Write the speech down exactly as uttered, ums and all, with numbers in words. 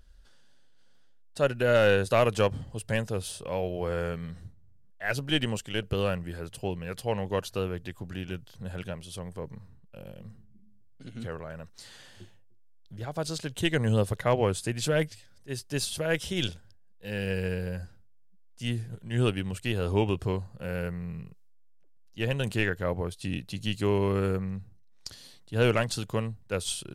tager det der starterjob hos Panthers, og øh, ja, så bliver de måske lidt bedre, end vi havde troet, men jeg tror nu godt stadigvæk, det kunne blive lidt en halvgrim sæson for dem, øh, mm-hmm. Carolina. Vi har faktisk også lidt kicker-nyheder fra Cowboys. Det er desværre ikke, det er, det er desværre ikke helt øh, de nyheder, vi måske havde håbet på. Øh, de har hentet en kicker, Cowboys. De, de gik jo... Øh, de havde jo lang tid kun deres